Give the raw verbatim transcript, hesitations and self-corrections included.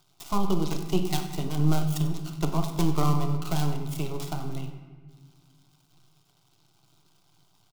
Father was a sea captain and merchant of the Boston Brahmin Crowninsfield family.